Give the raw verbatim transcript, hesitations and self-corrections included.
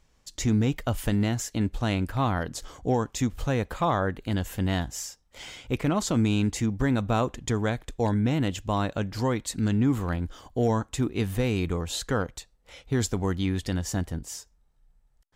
To make a finesse in playing cards, or to play a card in a finesse. It can also mean to bring about, direct, or manage by adroit maneuvering, or to evade or skirt. Here's the word used in a sentence.